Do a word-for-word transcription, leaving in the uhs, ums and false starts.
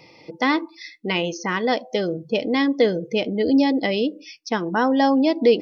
Tát, này Xá Lợi Tử, thiện nam tử, thiện nữ nhân ấy, chẳng bao lâu nhất định